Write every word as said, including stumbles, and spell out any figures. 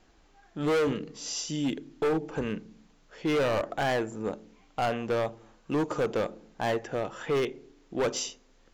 When she opened her eyes and looked at her watch,